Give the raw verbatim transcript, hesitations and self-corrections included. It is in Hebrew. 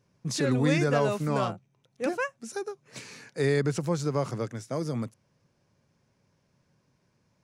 של וויד על האופנוע. יפה. בסדר. בסופו של דבר, חבר הכנסת האוזר